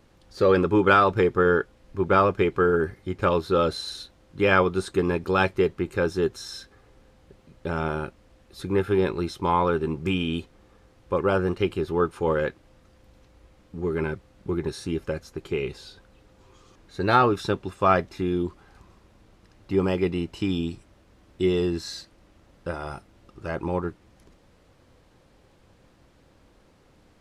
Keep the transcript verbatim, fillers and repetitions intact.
So in the Bubadala paper, Bubadala paper, he tells us, yeah, we're just going to neglect it because it's uh, significantly smaller than B, but rather than take his word for it, we're gonna we're gonna see if that's the case. So now we've simplified to d omega dt is uh, that motor